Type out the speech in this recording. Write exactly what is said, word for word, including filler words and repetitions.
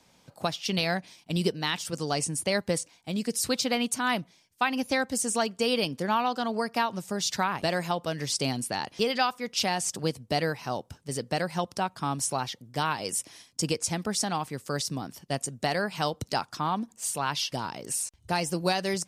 a questionnaire and you get matched with a licensed therapist, and you could switch at any time. Finding a therapist is like dating. They're not all going to work out in the first try. BetterHelp understands that. Get it off your chest with BetterHelp. Visit betterhelp.com slash guys to get ten percent off your first month. That's betterhelp.com slash guys. Guys, the weather's